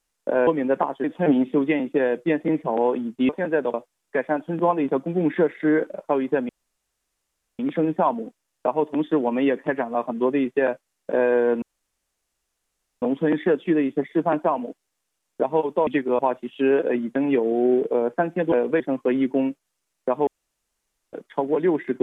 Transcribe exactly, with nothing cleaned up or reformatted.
呃说明的大事，村民修建一些变心桥，以及现在的改善村庄的一些公共设施，还有一些民民生项目。然后同时我们也开展了很多的一些呃农村社区的一些示范项目。然后到这个的话，其实呃已经有呃三千多卫生和义工，然后超过六十个。